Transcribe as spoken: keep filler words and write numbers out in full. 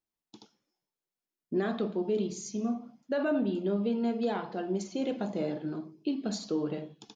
Nato poverissimo, da bambino venne avviato al mestiere paterno, il pastore.